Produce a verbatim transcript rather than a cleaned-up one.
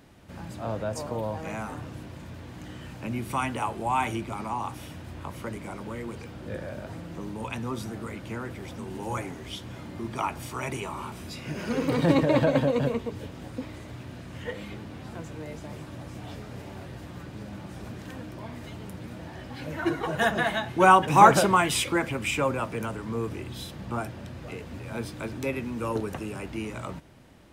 That's oh, that's cool. cool. Yeah. And you find out why he got off, how Freddie got away with it. Yeah. The law, and those are the great characters, the lawyers who got Freddie off. That's amazing. Well, parts of my script have showed up in other movies, but it, as, as they didn't go with the idea of